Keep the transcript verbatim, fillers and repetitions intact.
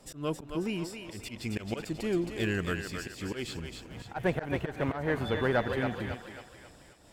local police and teaching them what to do in an emergency situation. I think having the kids come out here is a great opportunity.